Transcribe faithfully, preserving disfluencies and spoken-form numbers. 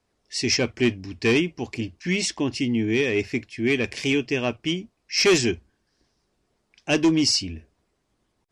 ces chapelets de bouteilles pour qu'ils puissent continuer à effectuer la cryothérapie chez eux, à domicile.